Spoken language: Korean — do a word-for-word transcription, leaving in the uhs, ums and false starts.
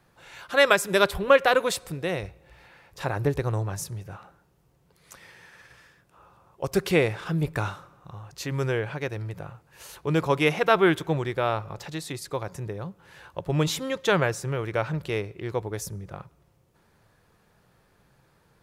하나님의 말씀 내가 정말 따르고 싶은데 잘 안 될 때가 너무 많습니다. 어떻게 합니까? 어, 질문을 하게 됩니다. 오늘 거기에 해답을 조금 우리가 찾을 수 있을 것 같은데요. 어, 본문 십육 절 말씀을 우리가 함께 읽어보겠습니다.